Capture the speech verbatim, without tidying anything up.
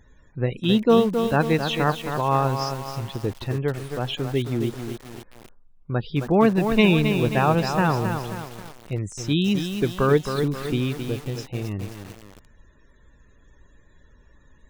The eagle dug its sharp claws into the tender flesh of the youth, but he bore the pain without a sound, and seized the bird's two feet with his hand.